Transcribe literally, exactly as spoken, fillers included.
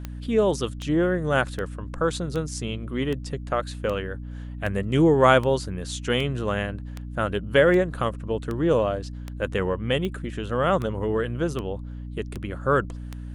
Peals of jeering laughter from persons unseen greeted TikTok's failure, and the new arrivals in this strange land found it very uncomfortable to realize that there were many creatures around them who were invisible, yet could be heard.